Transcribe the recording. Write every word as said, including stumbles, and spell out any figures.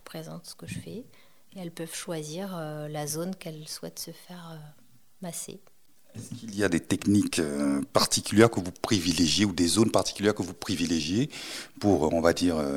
présente ce que je fais. Et elles peuvent choisir euh, la zone qu'elles souhaitent se faire euh, masser. Est-ce qu'il y a des techniques euh, particulières que vous privilégiez ou des zones particulières que vous privilégiez pour, on va dire, euh,